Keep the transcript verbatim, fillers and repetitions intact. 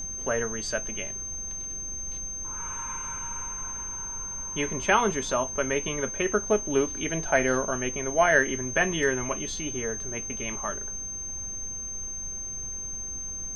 Play to reset the game. You can challenge yourself by making the paperclip loop even tighter or making the wire even bendier than what you see here to make the game harder.